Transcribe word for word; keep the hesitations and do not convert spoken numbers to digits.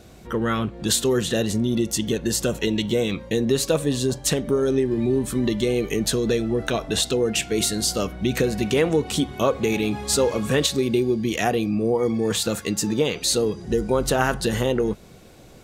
around the storage that is needed to get this stuff in the game, and this stuff is just temporarily removed from the game until they work out the storage space and stuff, because the game will keep updating, so eventually they will be adding more and more stuff into the game, so they're going to have to handle